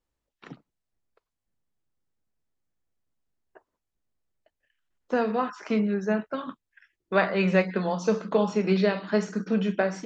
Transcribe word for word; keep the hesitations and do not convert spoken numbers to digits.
Savoir ce qui nous attend. Ouais, exactement. Surtout quand c'est déjà presque tout du passé.